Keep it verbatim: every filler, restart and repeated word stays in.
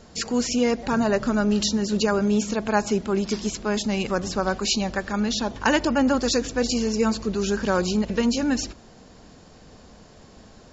Dyskusje, panel ekonomiczny z udziałem ministra pracy i polityki społecznej Władysława Kosiniaka-Kamysza, ale to będą też eksperci ze Związku Dużych Rodzin. Będziemy współpracować